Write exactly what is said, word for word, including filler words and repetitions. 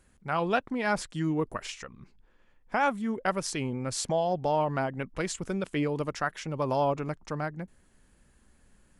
Now let me ask you a question. Have you ever seen a small bar magnet placed within the field of attraction of a large electromagnet?